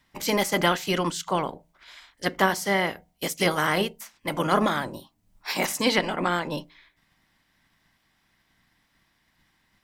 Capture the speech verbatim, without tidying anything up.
Přinese další rum s kolou. Zeptá se, jestli light nebo normální. Jasně, že normální.